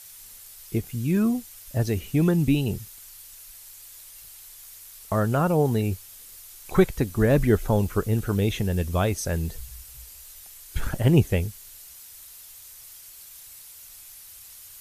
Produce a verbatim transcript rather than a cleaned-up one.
If you, as a human being, are not only quick to grab your phone for information and advice and anything,